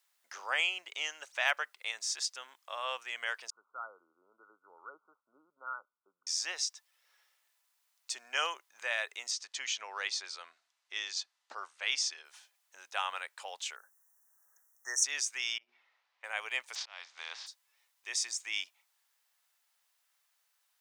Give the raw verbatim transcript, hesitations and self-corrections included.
ingrained in the fabric and system of the American society. The individual racist need not exist to note that institutional racism is pervasive in the dominant culture. This is the, and I would emphasize this, this is the